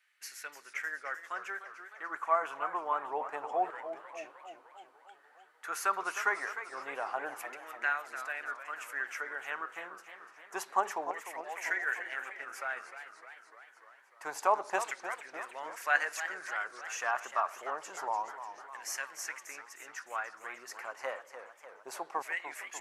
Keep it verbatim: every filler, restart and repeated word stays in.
Disassemble the trigger guard plunger. It requires a number one roll pin holder. To assemble the trigger, you'll need a one hundred fifty thousand diameter punch for your trigger and hammer pins. This punch will work for both trigger and hammer pin sizes. To install the pistol, use a long flathead screwdriver with a shaft about four inches long and a seven sixteenths inch wide radius cut head. This will prevent you from